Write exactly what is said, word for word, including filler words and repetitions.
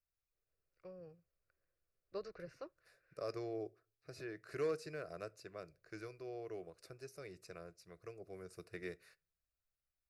어. 너도 그랬어? 나도 사실 그러지는 않았지만 그 정도로 막 천재성이 있지는 않았지만 그런 거 보면서 되게